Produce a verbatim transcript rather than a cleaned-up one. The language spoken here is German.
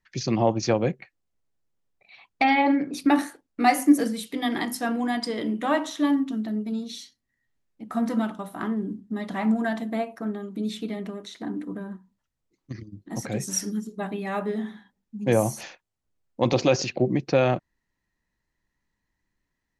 Bist du ein halbes Jahr weg? Ähm, ich mache meistens, also ich bin dann ein, zwei Monate in Deutschland und dann bin ich, kommt immer drauf an, mal drei Monate weg und dann bin ich wieder in Deutschland oder, Mhm. also Okay. das ist immer so variabel, wie Ja. es. Und das lässt sich gut mit der